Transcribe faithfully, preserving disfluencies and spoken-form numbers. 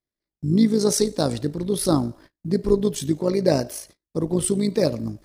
níveis aceitáveis de produção de produtos de qualidade para o consumo interno,